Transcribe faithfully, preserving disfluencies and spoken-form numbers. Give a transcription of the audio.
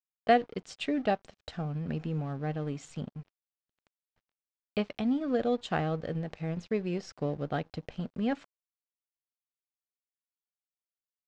that its true depth of tone may be more readily seen. If any little child in the Parents Review School would like to paint me a